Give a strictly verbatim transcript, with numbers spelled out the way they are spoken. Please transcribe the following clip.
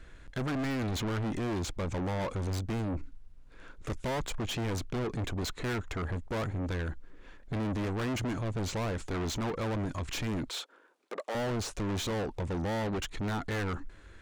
Every man is where he is by the law of his being. The thoughts which he has built into his character have brought him there, and in the arrangement of his life there is no element of chance, but all is the result of a law which cannot err.